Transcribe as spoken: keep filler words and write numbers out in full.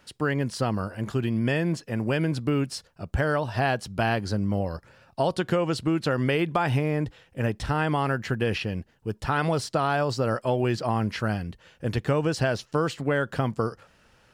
spring and summer, including men's and women's boots, apparel, hats, bags, and more. Alta-Covas boots are made by hand in a time-honored tradition with timeless styles that are always on trend. And Tecovas has first wear comfort